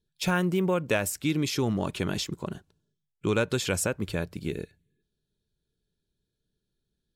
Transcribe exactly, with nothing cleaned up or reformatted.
چندین بار دستگیر میشه و محاکمش میکنن. دولت داشت رصد میکرد دیگه.